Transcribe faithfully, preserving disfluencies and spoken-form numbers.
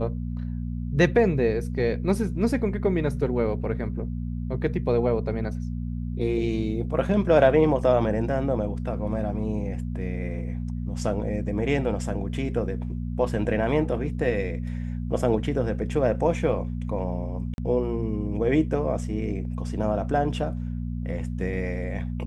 Depende, es que no sé, no sé con qué combinas tú el huevo, por ejemplo. O qué tipo de huevo también haces. Y por ejemplo, ahora mismo estaba merendando, me gusta comer a mí este, unos san- eh, de merienda, unos sanguchitos de post-entrenamientos, ¿viste? Unos sanguchitos de pechuga de pollo con un huevito así cocinado a la plancha. Este,